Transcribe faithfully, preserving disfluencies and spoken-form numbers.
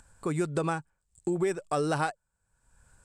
को युद्धमा उबेद अल्लाह